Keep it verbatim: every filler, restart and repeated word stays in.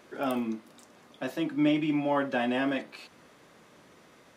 Um, I think maybe more dynamic